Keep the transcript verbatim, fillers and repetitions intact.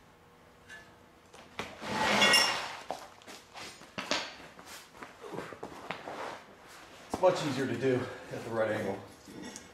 It's much easier to do at the right angle.